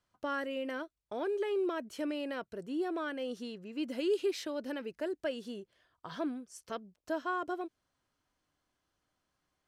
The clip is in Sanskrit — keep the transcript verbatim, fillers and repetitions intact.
व्यापारेण आन्लैन्-माध्यमेन प्रदीयमानैः विविधैः शोधनविकल्पैः अहं स्तब्धः अभवम्।